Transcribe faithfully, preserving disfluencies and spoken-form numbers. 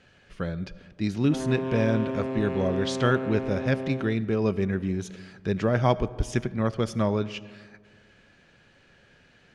friend. These loose-knit band of beer bloggers start with a hefty grain bill of interviews, then dry hop with Pacific Northwest knowledge